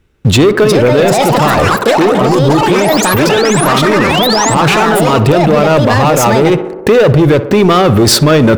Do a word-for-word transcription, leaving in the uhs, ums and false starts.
જે કંઈ હૃદયસ્થ થાય તે અનુભૂતિ વિચલન પામીને ભાષાના માધ્યમ દ્વારા બહાર આવે તે અભિવ્યક્તિમાં વિસ્મય નથી.